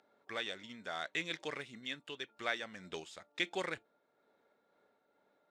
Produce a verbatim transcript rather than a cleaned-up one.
Playa Linda en el corregimiento de Playa Mendoza, que corresponde